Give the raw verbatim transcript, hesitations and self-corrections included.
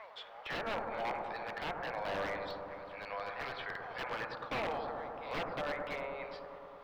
General warmth in the continental areas in the northern hemisphere. And when it's cold,